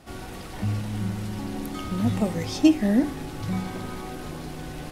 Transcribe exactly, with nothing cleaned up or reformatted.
And up over here,